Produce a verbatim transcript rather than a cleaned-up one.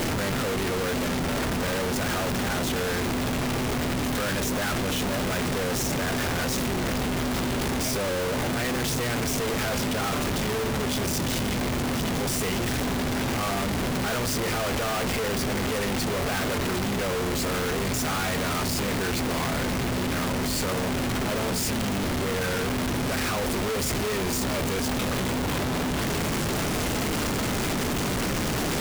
bring Cody to work anymore, that it was a health hazard for an establishment like this that has food. So I understand the state has a job to do, which is to keep people safe. Um, I don't see how a dog here is going to get into a bag of Doritos or inside a Snickers bar, you know, so I don't see where the health risk is at this point.